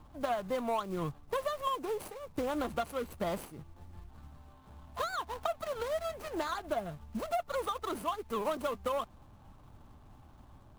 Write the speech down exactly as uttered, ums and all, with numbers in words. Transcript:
Nada, demônio! Eu já esmaguei centenas da sua espécie! Ah! O primeiro de nada! Diga pros outros oito onde eu tô!